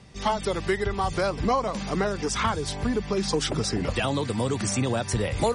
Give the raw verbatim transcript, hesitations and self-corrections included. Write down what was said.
Pods that are bigger than my belly. Moto, America's hottest free-to-play social casino. Download the Moto Casino app today. Moto